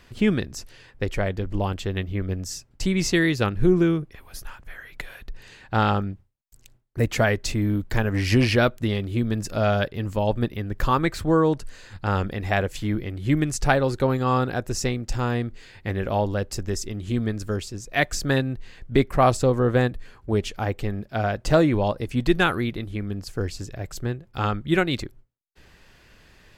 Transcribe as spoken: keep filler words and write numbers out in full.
Humans. They tried to launch an Inhumans T V series on Hulu. It was not very good. Um, they tried to kind of zhuzh up the Inhumans uh, involvement in the comics world um, and had a few Inhumans titles going on at the same time. And it all led to this Inhumans versus X-Men big crossover event, which I can uh, tell you all, if you did not read Inhumans versus X-Men, um, you don't need to.